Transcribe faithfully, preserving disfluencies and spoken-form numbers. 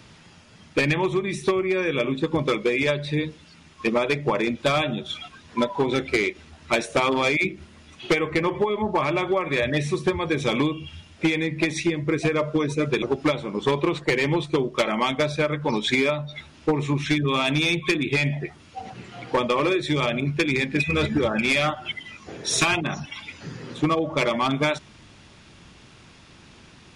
Tenemos una historia de la lucha contra el V I H de más de cuarenta años, una cosa que ha estado ahí, pero que no podemos bajar la guardia. En estos temas de salud tienen que siempre ser apuestas de largo plazo. Nosotros queremos que Bucaramanga sea reconocida por su ciudadanía inteligente. Y cuando hablo de ciudadanía inteligente es una ciudadanía sana, es una Bucaramanga